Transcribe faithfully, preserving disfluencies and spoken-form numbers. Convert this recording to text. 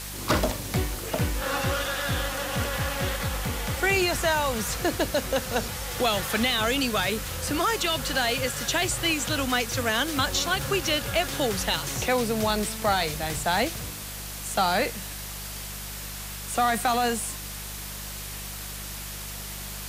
Free yourselves. Well, for now anyway. So my job today is to chase these little mates around, much like we did at Paul's house. Kills in one spray, they say. So, sorry fellas,